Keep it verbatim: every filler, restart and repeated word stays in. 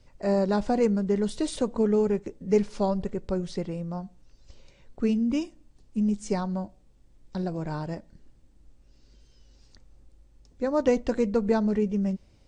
eh, la faremo dello stesso colore del font che poi useremo. Quindi iniziamo a lavorare. Abbiamo detto che dobbiamo ridimensionare.